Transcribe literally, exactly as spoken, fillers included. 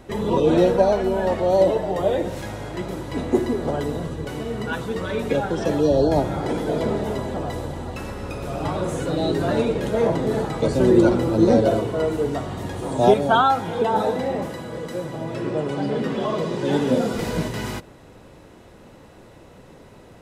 कैसा